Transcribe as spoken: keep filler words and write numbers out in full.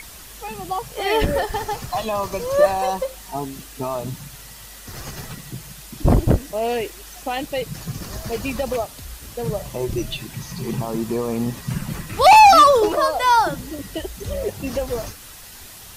Hello, ganda. I'm gone. Wait, fine, fight. Wait, D, double up. Double up. Hey, big chicks, dude. How are you doing? Woo! Calm down! D, double up.